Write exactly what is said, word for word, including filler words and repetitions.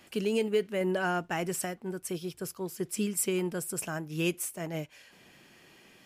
gelingen wird, wenn äh, beide Seiten tatsächlich das große Ziel sehen, dass das Land jetzt eine